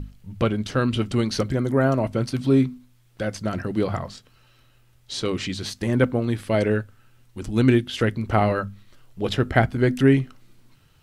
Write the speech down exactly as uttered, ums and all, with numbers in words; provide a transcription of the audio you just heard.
But in terms of doing something on the ground offensively, that's not in her wheelhouse. So she's a stand-up only fighter with limited striking power. What's her path to victory?